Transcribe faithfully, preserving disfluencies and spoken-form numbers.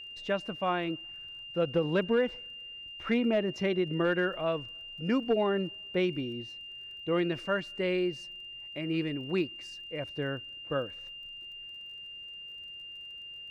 justifying the deliberate, premeditated murder of newborn babies during the first days and even weeks after birth.